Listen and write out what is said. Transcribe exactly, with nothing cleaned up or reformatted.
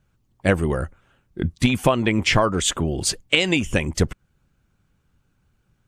everywhere. Defunding charter schools, anything to